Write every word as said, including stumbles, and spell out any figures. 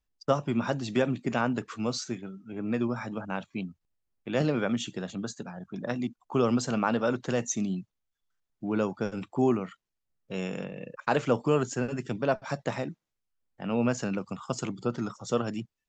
صاحبي، ما حدش بيعمل كده عندك في مصر غير غير نادي واحد واحنا عارفينه. الاهلي ما بيعملش كده، عشان بس تبقى عارف. الاهلي كولر مثلا معانا بقاله ثلاث سنين. ولو كان كولر آه عارف، لو كولر السنه دي كان بيلعب حتى حلو، يعني هو مثلا لو كان خسر البطولات اللي خسرها دي،